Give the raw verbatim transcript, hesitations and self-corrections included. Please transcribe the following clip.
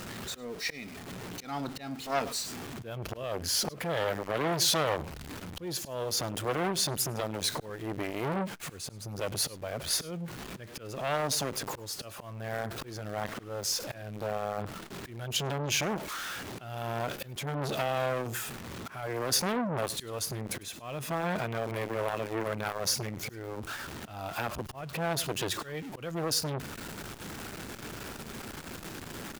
So, Shane, get on with them plugs. Them plugs. Okay, everybody. So, please follow us on Twitter, Simpsons underscore E B E, for Simpsons episode by episode. Nick does all sorts of cool stuff on there. Please interact with us and uh, be mentioned on the show. Uh, in terms of how you're listening, most of you are listening through Spotify. I know maybe a lot of you are now listening through uh, Apple Podcasts, which is great. Whatever you're listening